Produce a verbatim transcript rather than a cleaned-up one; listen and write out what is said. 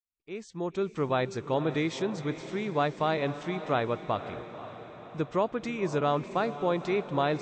Ace Motel provides accommodations with free Wi-Fi and free private parking. The property is around five point eight miles